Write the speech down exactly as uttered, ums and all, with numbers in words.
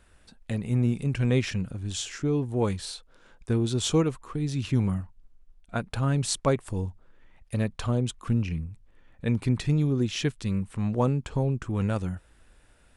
and in the intonation of his shrill voice there was a sort of crazy humor, at times spiteful and at times cringing, and continually shifting from one tone to another.